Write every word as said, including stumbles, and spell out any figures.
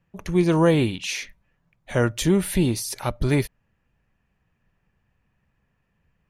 with rage, her two fists uplifted.